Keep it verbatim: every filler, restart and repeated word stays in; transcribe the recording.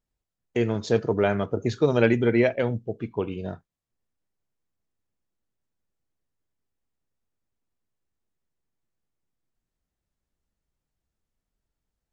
e non c'è problema, perché secondo me la libreria è un po' piccolina.